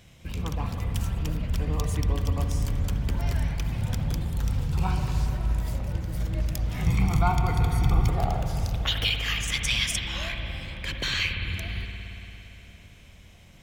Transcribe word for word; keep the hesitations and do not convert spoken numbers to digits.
Matakot. Pero sigaw to boss. Come on. Come backwards. Sigaw to boss. Okay guys, that's A S M R. Goodbye.